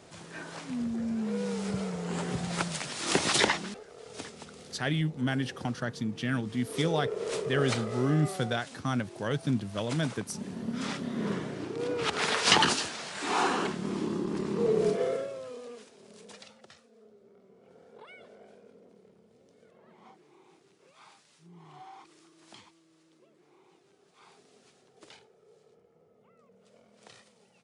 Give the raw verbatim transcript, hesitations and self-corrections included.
How do you manage contracts in general? Do you feel like there is room for that kind of growth and development that's...